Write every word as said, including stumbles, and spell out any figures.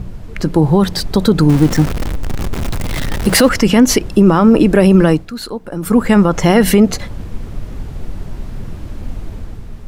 Het behoort tot de doelwitten. Ik zocht de Gentse imam Ibrahim Laïtous op en vroeg hem wat hij vindt